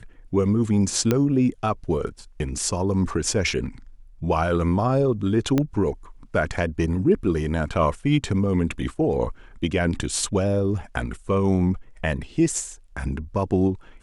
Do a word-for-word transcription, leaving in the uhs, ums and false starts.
were moving slowly upwards in solemn procession, while a mild little brook that had been rippling at our feet a moment before began to swell and foam and hiss and bubble